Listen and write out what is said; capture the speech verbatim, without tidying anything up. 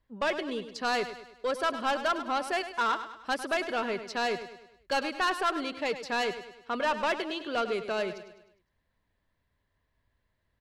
बड्ड नीक छथि। ओ सब हरदम हँसैत आ हँसबैत रहैत छथि। कविता सब लिखैत छथि। हमरा बड्ड नीक लगैत अछि।